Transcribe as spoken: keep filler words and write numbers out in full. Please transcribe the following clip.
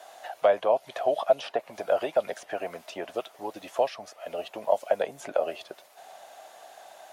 Weil dort mit hoch ansteckenden Erregern experimentiert wird, wurde die Forschungseinrichtung auf einer Insel errichtet.